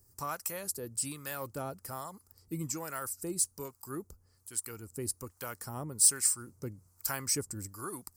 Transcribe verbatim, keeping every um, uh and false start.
podcast at gmail dot com. You can join our Facebook group. Just go to facebook dot com and search for the Time Shifters group.